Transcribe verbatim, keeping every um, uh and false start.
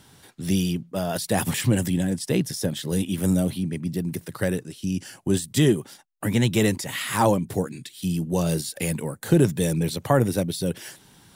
the uh, establishment of the United States, essentially, even though he maybe didn't get the credit that he was due. We're going to get into how important he was and or could have been. There's a part of this episode